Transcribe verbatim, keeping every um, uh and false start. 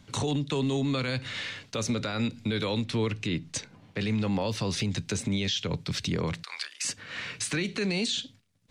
Kontonummern, dass man dann nicht Antwort gibt. Weil im Normalfall findet das nie statt auf diese Art und Weise. Das Dritte ist,